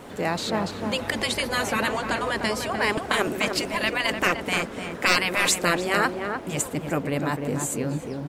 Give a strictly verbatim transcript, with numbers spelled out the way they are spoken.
E așa, așa. Din câte știți, dumneavoastră are multă lume tensiune? Am vecinele mele, tate, care vârsta mea este problema tensiunii.